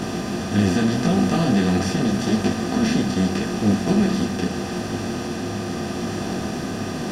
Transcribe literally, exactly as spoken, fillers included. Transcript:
Les habitants parlent des langues sémitiques, couchitiques ou omotiques.